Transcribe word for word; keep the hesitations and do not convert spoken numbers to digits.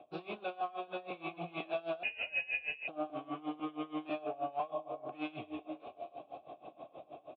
عليه